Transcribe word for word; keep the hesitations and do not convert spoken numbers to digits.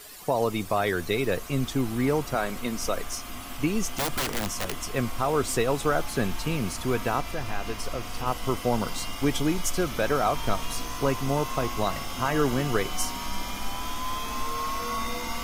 quality buyer data into real-time insights. These deeper insights empower sales reps and teams to adopt the habits of top performers, which leads to better outcomes, like more pipeline, higher win rates,